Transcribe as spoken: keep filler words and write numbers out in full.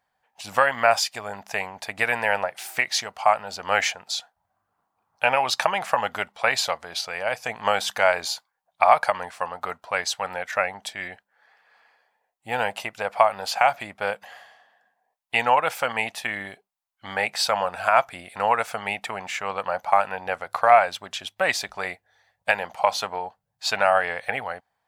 which is a very masculine thing to get in there and like fix your partner's emotions. And it was coming from a good place, obviously. I think most guys are coming from a good place when they're trying to, you know, keep their partners happy. But in order for me to make someone happy, in order for me to ensure that my partner never cries, which is basically an impossible scenario anyway,